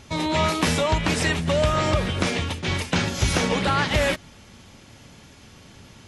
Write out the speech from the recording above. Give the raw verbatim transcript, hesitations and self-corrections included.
So beautiful.